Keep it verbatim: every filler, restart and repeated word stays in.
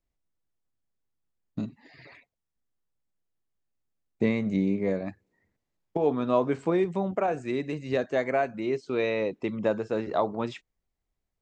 Entendi, cara. Pô, meu nobre, foi, foi um prazer. Desde já te agradeço é, ter me dado essas algumas